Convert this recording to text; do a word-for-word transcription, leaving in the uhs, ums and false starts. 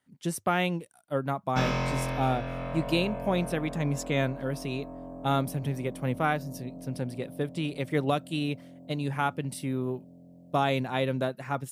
just buying or not buying, just uh, you gain points every time you scan a receipt. Um, sometimes you get twenty-five, sometimes you get fifty. If you're lucky and you happen to buy an item that happens